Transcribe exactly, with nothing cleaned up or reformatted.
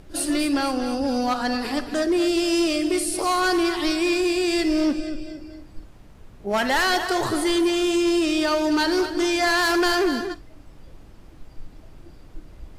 مسلما وألحقني بالصالحين ولا تخزني يوم القيامة